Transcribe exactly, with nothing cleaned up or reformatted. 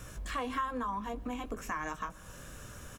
ใครห้ามน้องให้ไม่ให้ปรึกษาเหรอครับ